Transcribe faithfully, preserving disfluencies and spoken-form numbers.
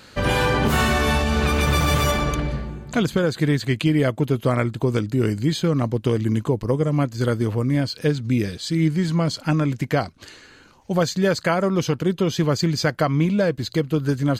Καλησπέρα κυρίες και κύριοι, ακούτε το αναλυτικό δελτίο ειδήσεων από το ελληνικό πρόγραμμα της ραδιοφωνίας ες μπι ες. Οι ειδήσεις μας αναλυτικά. Ο βασιλιάς Κάρολος ο Τρίτος, η βασίλισσα Καμίλα επισκέπτονται την